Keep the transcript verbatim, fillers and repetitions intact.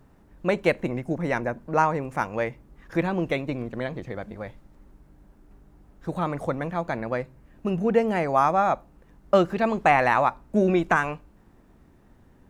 ไม่เก็ตสิ่งที่กูพยายามจะเล่าให้มึงฟังเว้ยคือถ้ามึงเก่งจริงมึงจะไม่นั่งเฉยๆแบบนี้เว้ยคือความเป็นคนแม่งเท่ากันนะเว้ยมึงพูดได้ไงวะว่าแบบเออคือถ้ามึงแปลแล้วอ่ะกูมีตังค์